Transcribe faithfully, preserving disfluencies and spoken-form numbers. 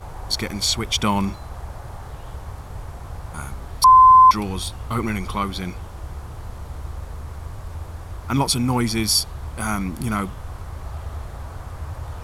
It's getting switched on. Uh, drawers opening and closing. And lots of noises, um, you know,